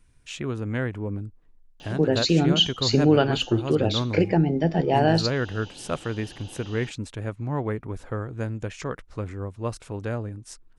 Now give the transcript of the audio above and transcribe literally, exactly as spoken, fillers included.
Decoracions simulen escultures ricament detallades